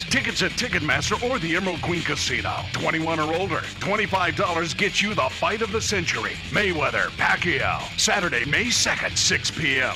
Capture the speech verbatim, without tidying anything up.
Tickets at Ticketmaster or the Emerald Queen Casino. twenty-one or older. twenty-five dollars gets you the fight of the century. Mayweather, Pacquiao. Saturday, May second, six p m